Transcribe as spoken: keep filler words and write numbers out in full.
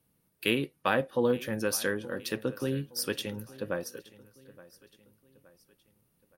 Gate bipolar transistors are typically switching devices.